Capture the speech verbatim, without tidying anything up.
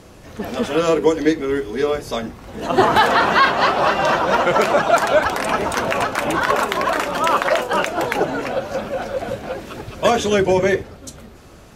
And there's another going to make me out Leroy, son. Actually, Bobby,